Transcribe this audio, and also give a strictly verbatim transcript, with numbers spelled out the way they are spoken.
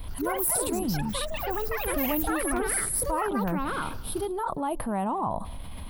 And that was strange, for when he first spied her, he did not like her at all.